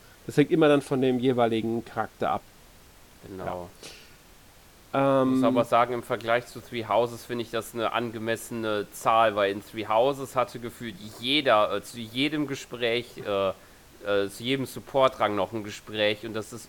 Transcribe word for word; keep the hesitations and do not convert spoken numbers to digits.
Das hängt immer dann von dem jeweiligen Charakter ab. Genau. Ja. Ähm, ich muss aber sagen, im Vergleich zu Three Houses finde ich das eine angemessene Zahl, weil in Three Houses hatte gefühlt jeder, äh, zu jedem Gespräch, äh, äh, zu jedem Support-Rang noch ein Gespräch und das ist